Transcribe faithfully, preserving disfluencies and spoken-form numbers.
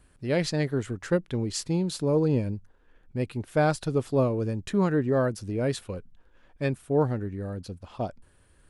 The ice anchors were tripped and we steamed slowly in, making fast to the floe within two hundred yards of the ice foot and four hundred yards of the hut.